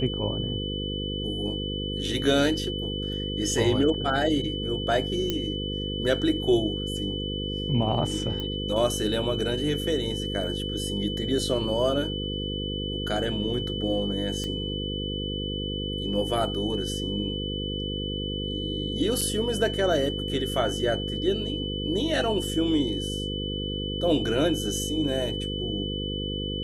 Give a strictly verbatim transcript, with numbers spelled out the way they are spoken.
Capricórnio. Pô, gigante, pô. Esse aí, meu Olha, pai, meu pai que me aplicou, assim. massa. E, nossa, ele é uma grande referência, cara. Tipo assim, de trilha sonora, o cara é muito bom, né? Assim, inovador, assim. E, e os filmes daquela época que ele fazia a trilha nem, nem eram filmes tão grandes assim, né? Tipo,